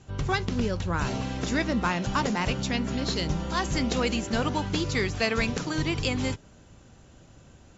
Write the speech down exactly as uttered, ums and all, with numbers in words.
front-wheel drive, driven by an automatic transmission. Plus, enjoy these notable features that are included in this